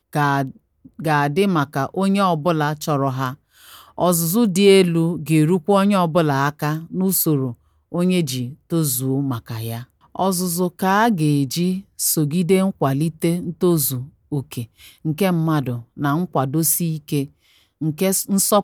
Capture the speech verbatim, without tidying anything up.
ga-adị maka onye ọbụla chọrọ ha. Ọzụzụ dị elu ga-erukwa onye ọbụla aka n'usoro onye ji tozuo maka ya. Ọzụzụ ka a ga-eji sogide nkwalite ntozu oke nke mmadụ na nkwadosi ike nke nsọpụrụ